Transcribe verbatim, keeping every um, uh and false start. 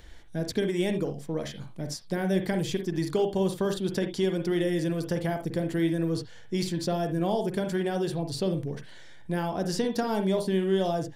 That's going to be the end goal for Russia. That's now they've kind of shifted these goalposts. First it was take Kiev in three days, then it was take half the country, then it was the eastern side, then all the country. Now they just want the southern portion. Now, at the same time, you also need to realize